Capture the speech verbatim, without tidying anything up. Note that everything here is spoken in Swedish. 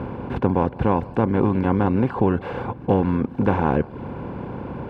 var att prata med unga människor om det här